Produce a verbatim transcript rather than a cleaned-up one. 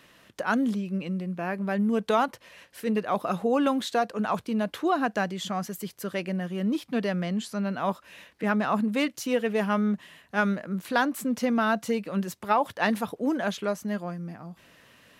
Anliegen in den Bergen, weil nur dort findet auch Erholung statt und auch die Natur hat da die Chance, sich zu regenerieren. Nicht nur der Mensch, sondern auch, wir haben ja auch Wildtiere, wir haben ähm, Pflanzenthematik und es braucht einfach unerschlossene Räume auch.